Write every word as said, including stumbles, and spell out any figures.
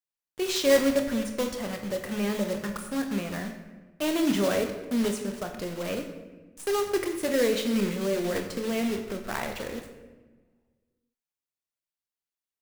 They shared with the principal tenant the command of an excellent manner, and enjoyed, in this reflected way, some of the consideration usually awarded to land proprietors.